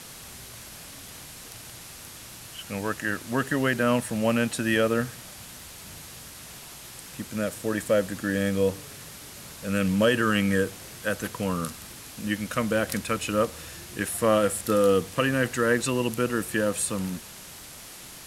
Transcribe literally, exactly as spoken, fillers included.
Just going to work your, work your way down from one end to the other, keeping that forty-five degree angle, and then mitering it at the corner. You can come back and touch it up. If, uh, if the putty knife drags a little bit, or if you have some